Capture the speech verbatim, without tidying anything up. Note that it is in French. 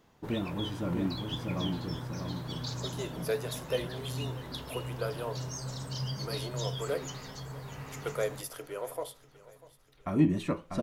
Bien, oui, c'est ça, bien, oui, c'est ça, la même chose, c'est la même chose. Ok, donc ça veut dire que si tu as une usine qui produit de la viande, imaginons en Pologne, tu peux quand même distribuer en France. Ah oui, bien sûr. Ça